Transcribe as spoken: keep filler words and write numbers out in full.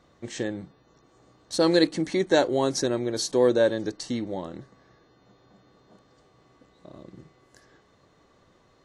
function. So I'm going to compute that once, and I'm going to store that into T one. Um,